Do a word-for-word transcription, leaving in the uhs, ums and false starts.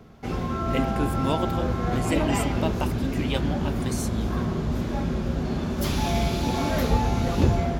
Elles peuvent mordre, mais elles ne sont pas particulièrement agressives.